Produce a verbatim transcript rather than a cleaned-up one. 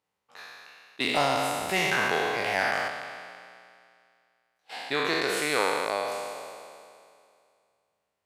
the unthinkable can happen. You'll get the feel of